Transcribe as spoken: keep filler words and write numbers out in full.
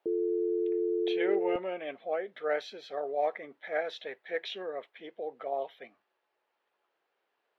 Two women in white dresses are walking past a picture of people golfing.